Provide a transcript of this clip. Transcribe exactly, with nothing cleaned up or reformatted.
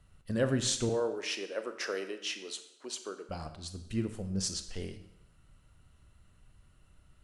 In every store where she had ever traded, she was whispered about as the beautiful Missus Pate.